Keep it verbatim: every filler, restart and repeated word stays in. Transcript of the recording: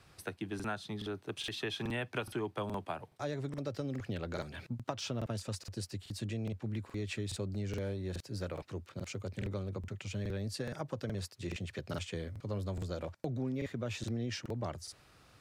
Jest taki wyznacznik, że te przejścia jeszcze nie pracują pełną parą. A jak wygląda ten ruch nielegalny? Patrzę na Państwa statystyki, codziennie publikujecie i są dni, że jest zero prób, na przykład nielegalnego przekroczenia granicy, a potem jest dziesięć, piętnaście, potem znowu zero. Ogólnie chyba się zmniejszyło bardzo.